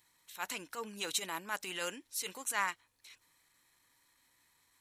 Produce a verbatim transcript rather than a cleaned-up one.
phá thành công nhiều chuyên án ma túy lớn xuyên quốc gia.